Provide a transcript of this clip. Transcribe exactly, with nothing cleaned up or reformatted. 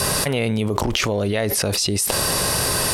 не выкручивала яйца всей страны.